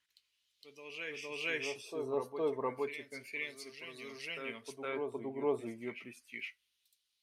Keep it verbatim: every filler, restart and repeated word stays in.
Продолжающийся застой в работе конференции по разоружению ставит под угрозу ее престиж.